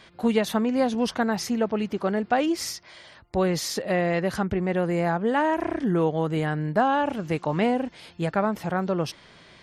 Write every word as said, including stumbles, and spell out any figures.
cuyas familias buscan asilo político en el país, pues eh, dejan primero de hablar, luego de andar, de comer y acaban cerrando los